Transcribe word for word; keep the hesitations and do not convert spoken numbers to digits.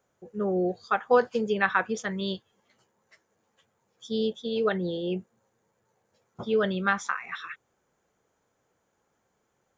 หนูขอโทษจริงๆนะคะพี่ซันนี่ที่ที่วันนี้ที่วันนี้มาสายอะค่ะ